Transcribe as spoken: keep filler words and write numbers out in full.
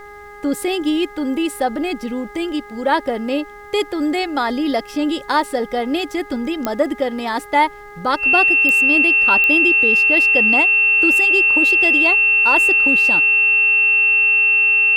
तुसें गी तुं'दी सभनें जरूरतें गी पूरा करने ते तुं'दे माली लक्षें गी हासल करने च तुं'दी मदद करने आस्तै बक्ख बक्ख किसमें दे खातें दी पेशकश कन्नै तुसें गी खुश करियै अस खुश आं।